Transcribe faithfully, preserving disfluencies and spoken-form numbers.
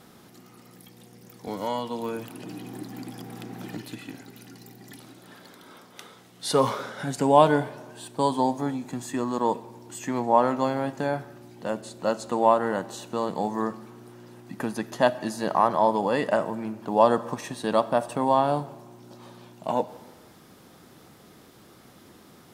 Going all the way into here. So as the water spills over, you can see a little stream of water going right there. That's that's the water that's spilling over because the cap isn't on all the way. I mean, the water pushes it up after a while. I'll